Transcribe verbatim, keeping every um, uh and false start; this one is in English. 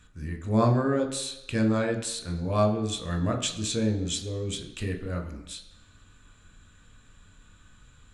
The agglomerates, kenytes, and lavas are much the same as those at Cape Evans.